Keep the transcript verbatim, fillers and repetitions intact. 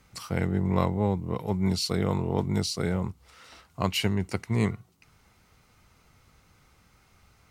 חייבים לעבוד, ועוד ניסיון ועוד ניסיון, עד שמתקנים.